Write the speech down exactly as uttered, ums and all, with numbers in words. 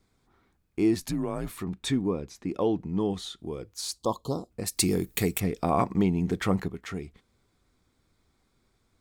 is derived from two words. The Old Norse word stokka, S T O K K R, meaning the trunk of a tree.